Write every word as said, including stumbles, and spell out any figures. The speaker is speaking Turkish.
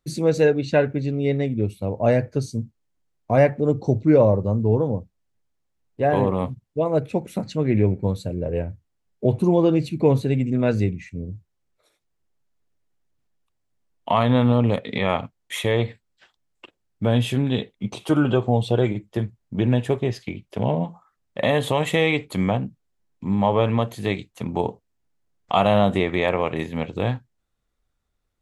Birisi mesela bir şarkıcının yerine gidiyorsun abi. Ayaktasın. Ayakların kopuyor ağrıdan, doğru mu? Yani Doğru. bana çok saçma geliyor bu konserler ya. Oturmadan hiçbir konsere gidilmez diye düşünüyorum. Aynen öyle ya. Şey, ben şimdi iki türlü de konsere gittim. Birine çok eski gittim ama en son şeye gittim ben. Mabel Matiz'e gittim bu. Arena diye bir yer var İzmir'de.